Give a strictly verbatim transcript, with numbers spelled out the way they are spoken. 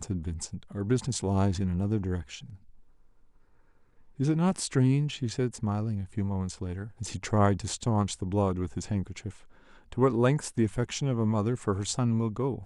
said Vincent. Our business lies in another direction. Is it not strange, he said, smiling a few moments later, as he tried to staunch the blood with his handkerchief, to what lengths the affection of a mother for her son will go?